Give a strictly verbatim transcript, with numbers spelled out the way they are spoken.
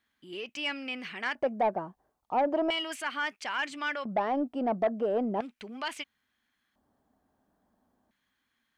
ಎಟಿಎಂನಿಂದ ಹಣ ತೆಗ್ದಾಗ ಅದ್ರ ಮೇಲೂ ಸಹ ಚಾರ್ಜ್ ಮಾಡೋ ಬ್ಯಾಂಕಿನ ಬಗ್ಗೆ ನಂಗೆ ತುಂಬಾ ಸಿಟ್ಟು.